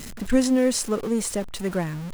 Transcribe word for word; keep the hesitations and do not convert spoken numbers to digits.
The prisoner slowly stepped to the ground.